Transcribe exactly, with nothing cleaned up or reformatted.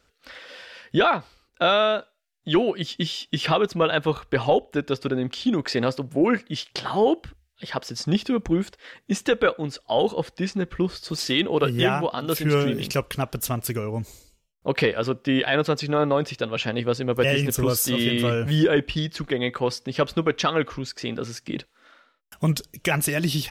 Ja, äh, jo, ich, ich, ich habe jetzt mal einfach behauptet, dass du den im Kino gesehen hast, obwohl ich glaube, ich habe es jetzt nicht überprüft, ist der bei uns auch auf Disney Plus zu sehen oder ja, irgendwo anders für, im Streaming? Ich glaube, knappe zwanzig Euro. Okay, also die einundzwanzig neunundneunzig dann wahrscheinlich, was immer bei ja, Disney Plus die V I P-Zugänge kosten. Ich habe es nur bei Jungle Cruise gesehen, dass es geht. Und ganz ehrlich, ich